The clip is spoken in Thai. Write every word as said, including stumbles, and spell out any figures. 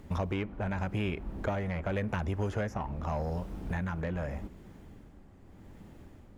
เขาบีบแล้วนะครับพี่ก็ยังไงก็เล่นตามที่ผู้ช่วยสองเขาแนะนำได้เลย